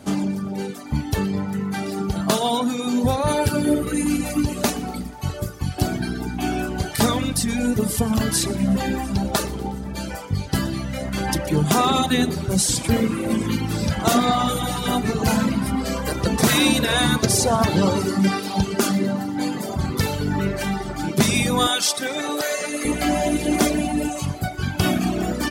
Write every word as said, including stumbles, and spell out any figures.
All who are weak, come to the fountain. Dip your heart in the stream of life. Let the pain and the sorrow be washed away.